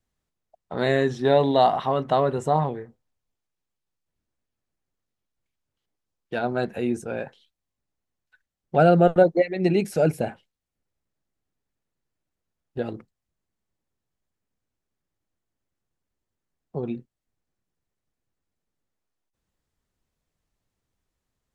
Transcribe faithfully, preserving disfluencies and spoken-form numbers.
ماشي يلا حاول تعود يا صاحبي. يا عم هات اي سؤال. وانا المره الجايه مني ليك سؤال سهل. يلا قول لي.